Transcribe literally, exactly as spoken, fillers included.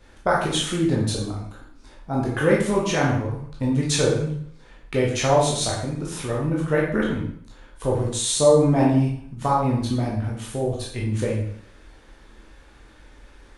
back his freedom to Monk, and the grateful general, in return, gave Charles the Second the throne of Great Britain, for which so many valiant men had fought in vain.